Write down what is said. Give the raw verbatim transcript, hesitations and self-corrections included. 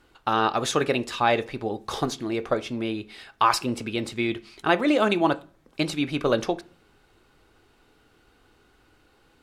Uh, I was sort of getting tired of people constantly approaching me, asking to be interviewed. And I really only want to interview people and talk